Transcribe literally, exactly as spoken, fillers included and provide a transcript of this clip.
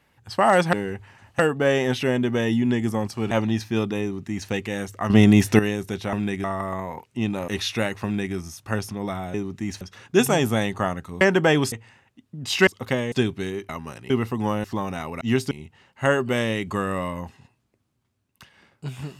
As far as her, Hurt Bae and Stranded Bae, you niggas on Twitter having these field days with these fake ass, I mean these threads that y'all niggas, uh, you know, extract from niggas' personal lives with these. This ain't Zane Chronicles. Stranded Bae was straight, okay, stupid, our money. Stupid for going flown out with. You're still Hurt Bae, girl.